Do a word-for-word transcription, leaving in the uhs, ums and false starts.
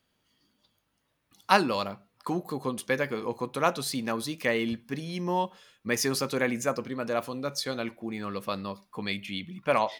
Allora, comunque con aspetta che ho controllato, sì, Nausicaa è il primo, ma essendo stato realizzato prima della fondazione alcuni non lo fanno come i Ghibli, però